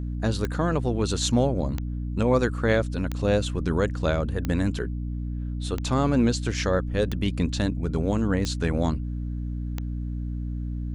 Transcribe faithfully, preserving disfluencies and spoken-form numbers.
As the carnival was a small one, no other craft in a class with the Red Cloud had been entered, so Tom and Mister Sharp had to be content with the one race they won.